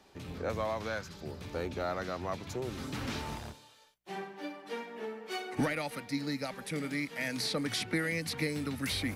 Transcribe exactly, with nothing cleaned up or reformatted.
That's all I was asking for. Thank God I got my opportunity. Right off a D-League opportunity and some experience gained overseas.